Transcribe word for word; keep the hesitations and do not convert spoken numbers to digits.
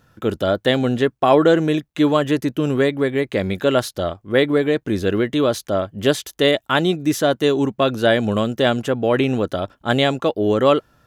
करता तें म्हणजे पावडर मिल्क किंवा जें तितून वेगवेगळे कॅमिकल आसता, वेगवेगळे प्रिजर्वेटिव्ह आसता जस्ट ते आनीक दिसा ते उरपाक जाय म्हणोन तें आमच्या बॉडीन वता आनी आमकां ओवरऑल